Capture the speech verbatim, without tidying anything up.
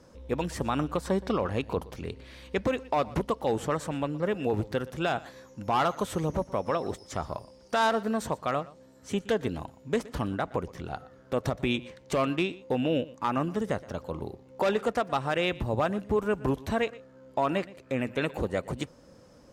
ଏବଂ ସେମାନଙ୍କ ସହିତ ଲଢ଼ାଇ କରୁଥିଲେ। ଏପରି ଅଦ୍ଭୁତ କୌଶଳ ସମ୍ବନ୍ଧରେ ମୋ ଭିତରେ ଥିଲା ବାଳକ ସୁଲଭ ପ୍ରବଳ ଉତ୍ସାହ। ତାର ଦିନ ସକାଳ, ଶୀତ ଦିନ, ବେଶ ଥଣ୍ଡା ପଡ଼ିଥିଲା। ତଥାପି ଚଣ୍ଡୀ ଓ ମୁଁ ଆନନ୍ଦରେ ଯାତ୍ରା କଲୁ। କଲିକତା ବାହାରେ ଭବାନୀପୁରରେ ବୃଥାରେ ଅନେକ ଏଣେତେଣେ ଖୋଜାଖୋଜି